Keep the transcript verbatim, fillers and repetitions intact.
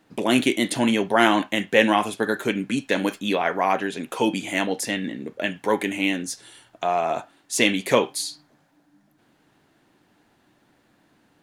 blanket Antonio Brown, and Ben Roethlisberger couldn't beat them with Eli Rogers and Kobe Hamilton and, and broken hands uh, Sammy Coates.